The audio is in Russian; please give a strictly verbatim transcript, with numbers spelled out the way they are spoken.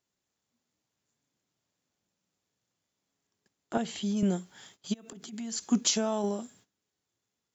афина я по тебе скучала